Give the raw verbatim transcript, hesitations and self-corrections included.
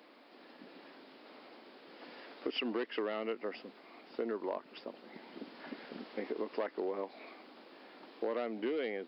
Put some bricks around it or some cinder block or something. Make it look like a well. What I'm doing is